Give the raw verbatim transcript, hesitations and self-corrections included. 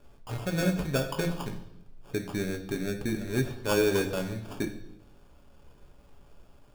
Après là, c'est d'après, c'est c'est c'est c'est c'est c'est c'est